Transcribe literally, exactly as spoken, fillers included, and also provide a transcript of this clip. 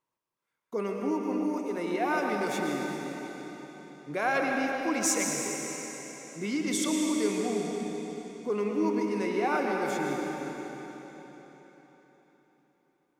kono mbuubu ngu ina yaawi no feewi ngaari ndi ɓuri seŋ ndi yiɗi sommude mbuubu kono mbuubu ina yaawi no feewi